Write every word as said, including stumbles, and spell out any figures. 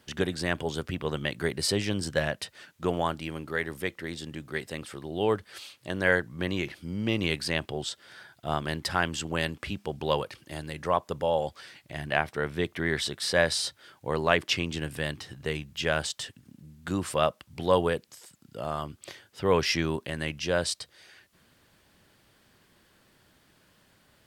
There's good examples of people that make great decisions that go on to even greater victories and do great things for the Lord. And there are many, many examples um, and times when people blow it and they drop the ball, and after a victory or success or life-changing event, they just goof up, blow it, um, throw a shoe, and they just